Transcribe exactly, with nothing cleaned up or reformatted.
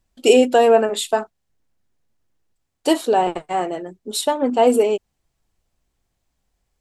انت ايه؟ طيب انا مش فاهمه. طفله يعني، انا مش فاهمه انت عايزه ايه.